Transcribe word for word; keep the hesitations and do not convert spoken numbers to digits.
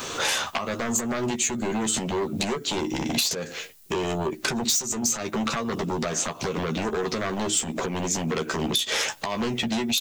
Aradan zaman geçiyor, görüyorsun diyor, diyor ki işte e, kılıçsızım, saygım kalmadı buğday saplarına diyor. Oradan anlıyorsun komünizm bırakılmış. Amentü diye bir